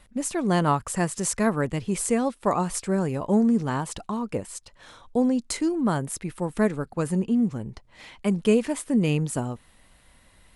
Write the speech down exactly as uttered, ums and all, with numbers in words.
Mister Lennox has discovered that he sailed for Australia only last August, only two months before Frederick was in England, and gave us the names of